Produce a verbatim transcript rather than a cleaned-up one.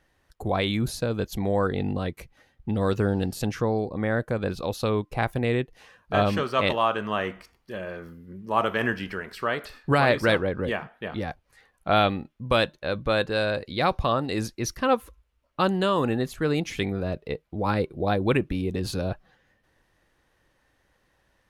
guayusa that's more in like Northern and Central America that is also caffeinated. That um, shows up and, a lot in like uh, a lot of energy drinks, right? Right, guayusa? right, right, right. Yeah, yeah, yeah. Um, but uh, but uh, Yaupon is is kind of unknown, and it's really interesting that it, why why would it be? It is a